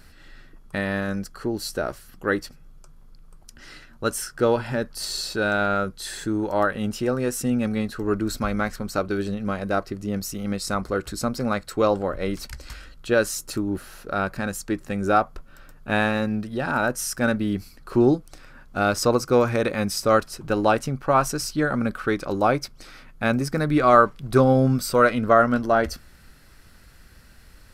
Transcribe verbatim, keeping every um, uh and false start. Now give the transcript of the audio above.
And cool stuff. Great. Let's go ahead uh, to our anti-aliasing. I'm going to reduce my maximum subdivision in my adaptive D M C image sampler to something like twelve or eight, just to uh, kind of speed things up. And yeah, that's gonna be cool. Uh, so let's go ahead and start the lighting process here. I'm gonna create a light, and this is gonna be our dome sort of environment light.